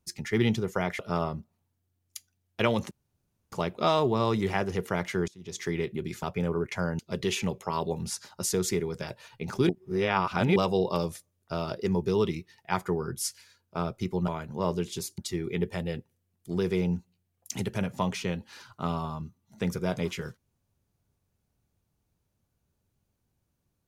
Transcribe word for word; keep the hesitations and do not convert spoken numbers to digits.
is contributing to the fracture. Um, I don't want to think like, oh, well, you had the hip fracture, so you just treat it. You'll be not being able to return. Additional problems associated with that, including yeah, high level of uh, immobility afterwards. Uh, people knowing, well, there's just to independent living, independent function, um, things of that nature.